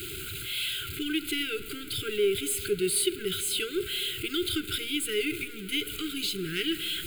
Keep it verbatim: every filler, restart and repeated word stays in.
Pour lutter contre les risques de submersion, une entreprise a eu une idée originale.